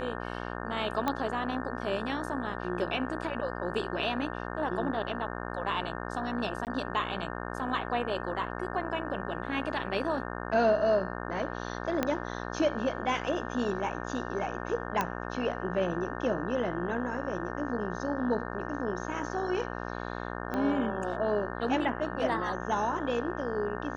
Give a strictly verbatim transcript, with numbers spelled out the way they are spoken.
Này có một thời gian em cũng thế nhá, xong là kiểu em cứ thay đổi khẩu vị của em ấy. Tức là có một đợt em đọc cổ đại này, xong em nhảy sang hiện đại này, xong lại quay về cổ đại, cứ quanh quanh quẩn quẩn hai cái đoạn đấy thôi. Ờ ờ đấy, tức là nhá, chuyện hiện đại ấy, thì lại chị lại thích đọc chuyện về những kiểu như là nó nói về những cái vùng du mục, những cái vùng xa xôi ấy. Ờ, ừ, ờ, em đọc cái quyển là... là gió đến từ cái